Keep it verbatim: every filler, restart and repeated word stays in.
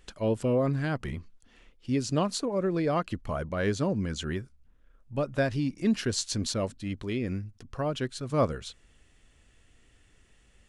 although unhappy, he is not so utterly occupied by his own misery, but that he interests himself deeply in the projects of others.